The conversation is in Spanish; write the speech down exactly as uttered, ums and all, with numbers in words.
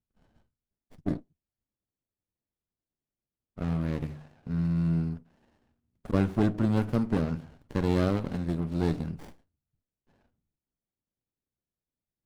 A ver, mm, ¿cuál fue el primer campeón creado en League of Legends?